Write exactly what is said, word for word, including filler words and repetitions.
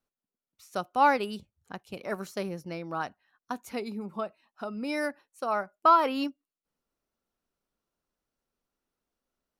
Sarfati, I can't ever say his name right. I'll tell you what, Amir Sarfati